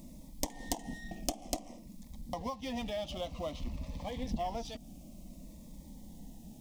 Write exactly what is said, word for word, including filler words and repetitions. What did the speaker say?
We'll get him to answer that question. Uh, let's